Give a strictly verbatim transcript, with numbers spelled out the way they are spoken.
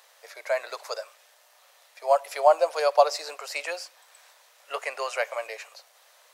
if you're trying to look for them. If you want, if you want them for your policies and procedures, look in those recommendations.